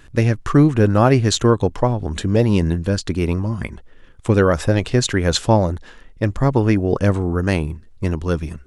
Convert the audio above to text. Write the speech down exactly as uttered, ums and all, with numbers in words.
They have proved a knotty historical problem to many in investigating mine, for their authentic history has fallen and probably will ever remain in oblivion.